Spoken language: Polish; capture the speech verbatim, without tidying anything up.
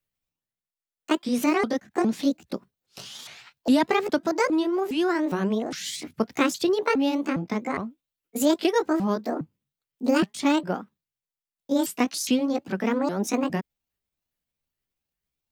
Taki zarobek konfliktu. Ja prawdopodobnie mówiłam wam już w podcaście, nie pamiętam tego, z jakiego powodu, dlaczego jest tak silnie programujące negatywnie.